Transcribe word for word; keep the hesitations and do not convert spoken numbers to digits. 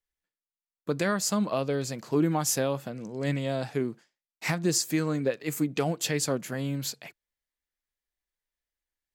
But there are some others, including myself and Linnea, who have this feeling that if we don't chase our dreams,